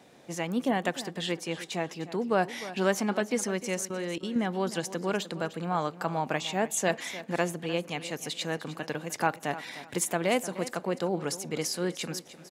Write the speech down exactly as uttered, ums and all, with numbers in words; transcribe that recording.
Из-за никина, так что пишите их в чат Ютуба. Желательно подписывайте свое имя, возраст и город, чтобы я понимала, к кому обращаться. Гораздо приятнее общаться с человеком, который хоть как-то представляется, хоть какой-то образ тебе рисует, чем с